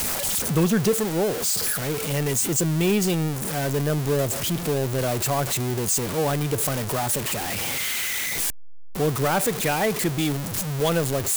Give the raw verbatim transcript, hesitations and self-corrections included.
those are different roles, right? And it's it's amazing uh, the number of people that I talk to that say, oh, I need to find a graphic guy. Well, graphic guy could be one of like